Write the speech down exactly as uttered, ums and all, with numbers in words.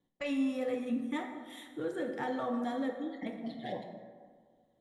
ปีอะไรอย่างเงี้ยรู้สึกอารมณ์นั้นเลยผู้ชายของผม